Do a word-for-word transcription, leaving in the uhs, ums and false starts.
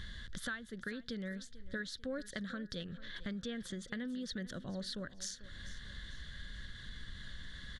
Besides the great dinners, there are sports and hunting, and dances and amusements of all sorts.